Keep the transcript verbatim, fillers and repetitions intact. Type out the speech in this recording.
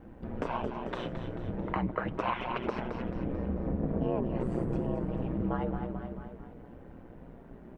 Take and protect. You're stealing my